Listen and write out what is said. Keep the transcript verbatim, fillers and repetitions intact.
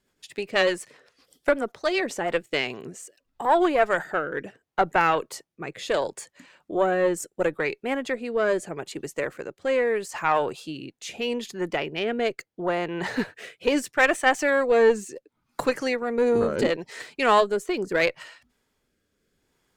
because from the player side of things, all we ever heard about Mike Shildt was what a great manager he was, how much he was there for the players, how he changed the dynamic when his predecessor was quickly removed, right. and, you know, all of those things, right?